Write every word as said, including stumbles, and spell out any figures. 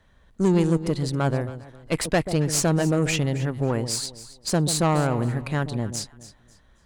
Louis looked at his mother, expecting some emotion in her voice, some sorrow in her countenance.